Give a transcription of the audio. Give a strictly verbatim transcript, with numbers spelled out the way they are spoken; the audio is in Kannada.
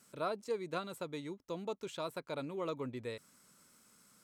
ರಾಜ್ಯ ವಿಧಾನಸಭೆಯು ತೊಂಬತ್ತು ಶಾಸಕರನ್ನು ಒಳಗೊಂಡಿದೆ.